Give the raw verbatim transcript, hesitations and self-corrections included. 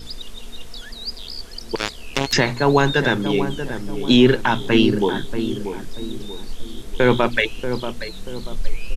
O sea, es que aguanta también ir a paintball. Pero para paintball, pero para paintball, pero para paintball.